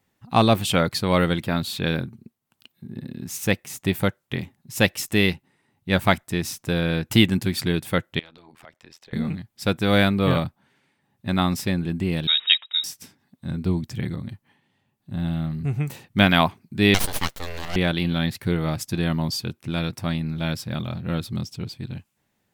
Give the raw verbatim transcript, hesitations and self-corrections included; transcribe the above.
alla försök så var det väl kanske sextio fyrtio. sextio jag faktiskt, eh, tiden tog slut, fyrtio jag dog faktiskt tre mm. gånger. Så att det var ändå ja. en ansenlig del. Jag dog tre gånger. Um, mm-hmm. Men ja, det är en rejäl inlärningskurva, studera monstret, lära ta in, lära sig alla rörelsemönster och så vidare.